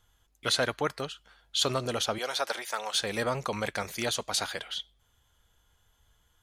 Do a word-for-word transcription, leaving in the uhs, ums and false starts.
Los aeropuertos son donde los aviones aterrizan o se elevan con mercancías o pasajeros.